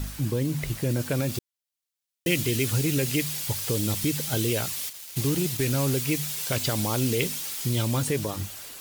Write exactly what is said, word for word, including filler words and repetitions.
ᱵᱟᱹᱧ ᱴᱷᱤᱠᱟᱹᱱ ᱟᱠᱟᱱᱟ ᱡᱮ ᱰᱮᱞᱤᱵᱷᱟᱨᱤ ᱞᱟᱹᱜᱤᱫ ᱚᱠᱛᱚ ᱱᱟᱹᱯᱤᱛ ᱟᱞᱮᱭᱟᱜ ᱫᱩᱨᱤᱵ ᱵᱮᱱᱟᱣ ᱞᱟᱹᱜᱤᱫ ᱠᱟᱸᱪᱟ ᱢᱟᱞ ᱞᱮ ᱧᱟᱢᱟ ᱥᱮ ᱵᱟᱝ।